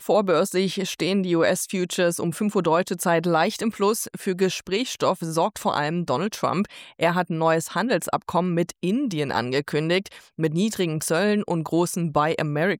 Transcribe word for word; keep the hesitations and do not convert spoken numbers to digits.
Vorbörslich stehen die U S-Futures um fünf Uhr deutsche Zeit leicht im Plus. Für Gesprächsstoff sorgt vor allem Donald Trump. Er hat ein neues Handelsabkommen mit Indien angekündigt, mit niedrigen Zöllen und großen Buy American